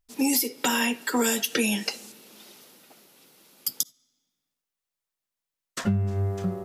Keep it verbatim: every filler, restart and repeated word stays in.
Music by GarageBand.